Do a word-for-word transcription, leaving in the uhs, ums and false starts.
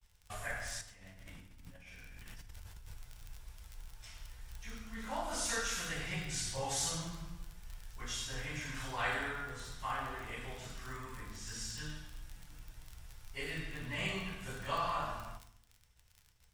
effects can be measured. Do you recall the search for the Higgs boson, which the Hadron Collider was finally able to prove existed? It had been named the God